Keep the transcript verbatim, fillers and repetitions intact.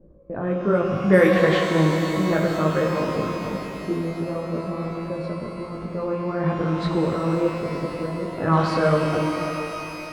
I grew up very Christian, never celebrated holidays. Two years ago, my mom because I wasn't allowed to go anywhere, I had to leave school early, and also, um,